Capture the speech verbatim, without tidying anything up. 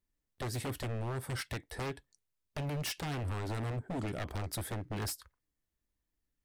der sich auf dem Moor versteckt hält, in den Steinhäusern am Hügelabhang zu finden ist.